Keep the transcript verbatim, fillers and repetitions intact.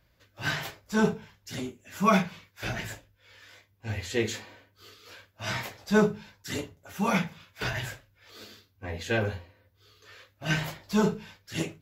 One, two, three, four, five. ninety-six. One, two, three, four, five. ninety-seven. One, two, three,